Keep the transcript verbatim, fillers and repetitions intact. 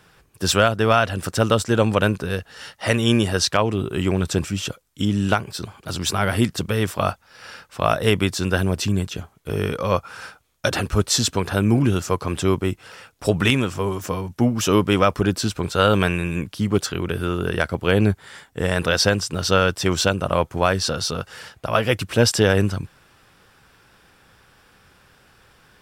desværre, det var, at han fortalte også lidt om, hvordan øh, han egentlig havde scoutet Jonathan Fischer i lang tid. Altså, vi snakker helt tilbage fra, fra A B-tiden, da han var teenager. Øh, og at han på et tidspunkt havde mulighed for at komme til O B. Problemet for, for Bus og O B var på det tidspunkt, så havde man en keeper-trio, der hed Jakob Renne, øh, Andreas Hansen og så Theo Sander, der var på vej. Så, så der var ikke rigtig plads til at hente ham.